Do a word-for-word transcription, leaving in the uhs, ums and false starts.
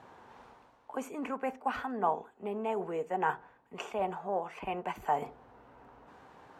Oes unrhyw beth gwahanol neu newydd yna yn lle'n holl hen bethau?